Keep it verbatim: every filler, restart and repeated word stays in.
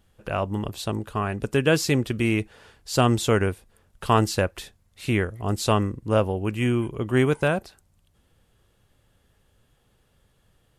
album of some kind. But there does seem to be some sort of concept here on some level. Would you agree with that?